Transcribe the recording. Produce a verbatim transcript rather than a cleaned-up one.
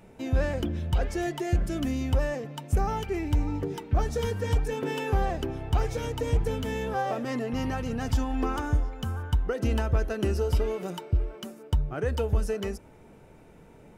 What you did to me, way, sorry. What you did to me, way, what you did to me, way. Pamene nina dina chuma, bread in a pattern is over. My rent of one is